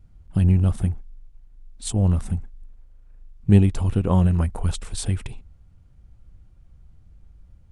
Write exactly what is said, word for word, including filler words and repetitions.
I knew nothing, saw nothing, merely tottered on in my quest for safety.